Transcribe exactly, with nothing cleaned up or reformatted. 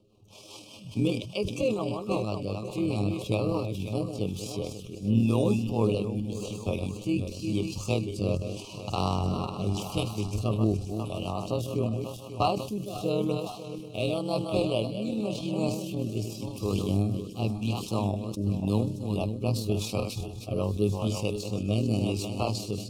Mais est-ce qu'il y a encore adapté un cadre du vingtième siècle? Non, pour la municipalité qui est prête à y faire des travaux. Alors attention, pas toute seule, elle en appelle à l'imagination des citoyens, habitants ou non, la place Château. Alors depuis cette semaine, un espace